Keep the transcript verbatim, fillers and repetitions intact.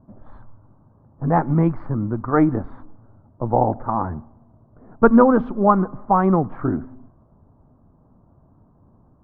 And that makes him the greatest of all time. But notice one final truth.